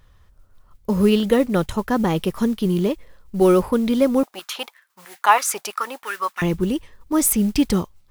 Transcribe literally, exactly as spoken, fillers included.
Wheel guard নথকা bike এখন কিনিলে বৰষুণ দিলে মোৰ পিঠিত বোকাৰ ছিটিকনি পৰিব পাৰে বুলি মই চিন্তিত।